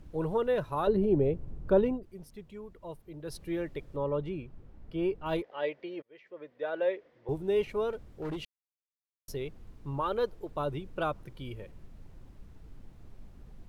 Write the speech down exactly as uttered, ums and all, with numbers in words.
उन्होंने हाल ही में Kalinga institute of industrial technology के आई आई टी विश्वविद्यालय, भुवनेश्वर, ओडिशा से मानद उपाधि प्राप्त की है।